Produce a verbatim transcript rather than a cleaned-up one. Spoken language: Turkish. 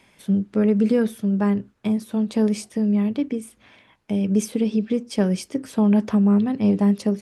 Böyle biliyorsun ben en son çalıştığım yerde biz e, bir süre hibrit çalıştık. Sonra tamamen evden çalıştık.